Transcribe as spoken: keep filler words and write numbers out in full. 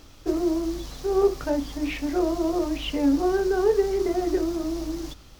Kaçış roşe vana veneru